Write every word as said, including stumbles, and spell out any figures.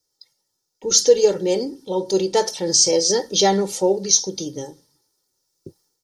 Posteriorment l'autoritat francesa ja no fou discutida.